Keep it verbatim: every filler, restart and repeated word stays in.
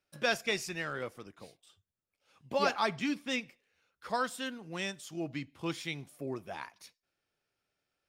best case scenario for the Colts. But yeah. I do think Carson Wentz will be pushing for that.